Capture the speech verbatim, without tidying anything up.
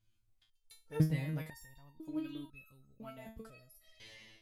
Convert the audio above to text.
That's that. Like I said, I went a little bit over on that because